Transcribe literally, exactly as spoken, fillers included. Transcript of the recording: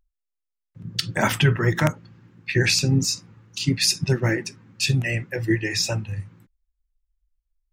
After breakup, Pearsons keeps the right to name Everyday Sunday.